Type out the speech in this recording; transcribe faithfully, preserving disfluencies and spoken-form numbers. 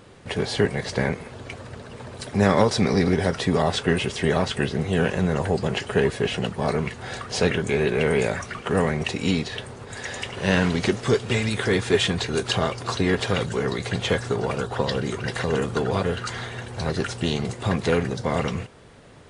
to a certain extent. Now, ultimately, we'd have two Oscars or three Oscars in here, and then a whole bunch of crayfish in a bottom segregated area growing to eat. And we could put baby crayfish into the top clear tub where we can check the water quality and the color of the water as it's being pumped out of the bottom.